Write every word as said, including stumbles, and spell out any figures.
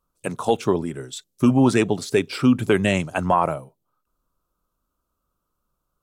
and cultural leaders, FUBU was able to stay true to their name and motto.